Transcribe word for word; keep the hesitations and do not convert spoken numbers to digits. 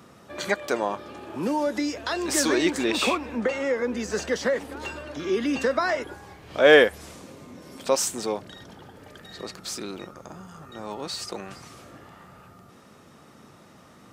Schmeckt immer. Nur die angesehensten so Kunden beehren dieses Geschäft. Die Elite weit. Ey. Was ist das denn so? So, was gibt's denn? Ah, eine Rüstung.